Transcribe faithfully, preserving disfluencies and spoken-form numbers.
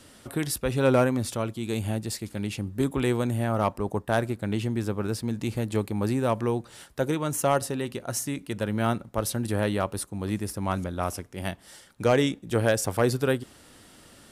Kit special alarm install की गई हैं जिसकी कंडीशन बिल्कुल ए वन है और आप लोगों को टायर की कंडीशन भी ज़बरदस्त मिलती है, जो कि मज़ीद आप लोग तकरीबन साठ से लेकर अस्सी के दरमियान परसेंट जो है ये आप इसको मज़ीद इस्तेमाल में ला सकते हैं। गाड़ी जो है सफाई सुथरा की